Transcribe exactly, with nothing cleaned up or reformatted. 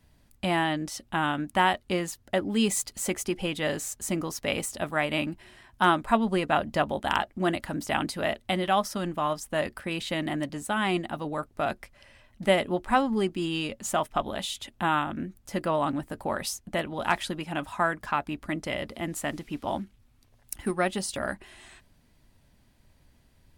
And um, that is at least sixty pages single-spaced of writing, um, probably about double that when it comes down to it. And it also involves the creation and the design of a workbook that will probably be self-published um, to go along with the course, that will actually be kind of hard copy printed and sent to people who register.